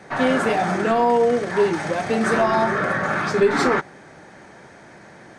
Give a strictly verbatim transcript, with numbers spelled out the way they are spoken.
They have no really weapons at all, so they just sort of